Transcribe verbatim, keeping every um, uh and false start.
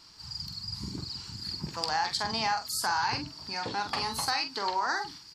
The latch on the outside. You open up the inside door.